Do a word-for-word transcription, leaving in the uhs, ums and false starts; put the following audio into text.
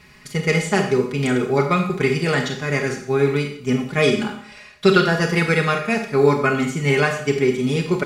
Este interesat de opinia lui Orban cu privire la încetarea războiului din Ucraina. Totodată trebuie remarcat că Orban menține relații de prietenie cu